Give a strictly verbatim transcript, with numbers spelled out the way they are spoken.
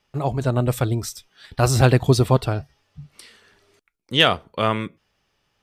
auch miteinander verlinkst. Das ist halt der große Vorteil. Ja, ähm,